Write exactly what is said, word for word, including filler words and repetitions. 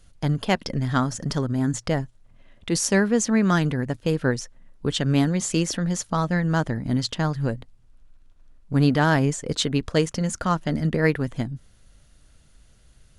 and kept in the house until a man's death, to serve as a reminder of the favors which a man receives from his father and mother in his childhood. When he dies, it should be placed in his coffin and buried with him.